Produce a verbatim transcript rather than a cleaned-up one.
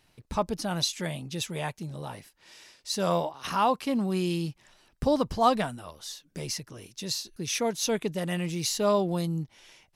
like puppets on a string, just reacting to life. So how can we pull the plug on those, basically? Just short circuit that energy so when